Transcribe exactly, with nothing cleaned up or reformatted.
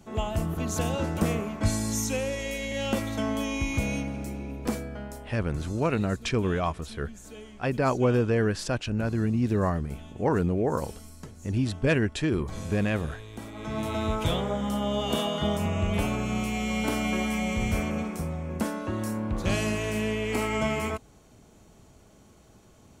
Life is okay. Say up to me. Heavens, what an artillery officer. I doubt whether there is such another in either army or in the world. And he's better, too, than ever.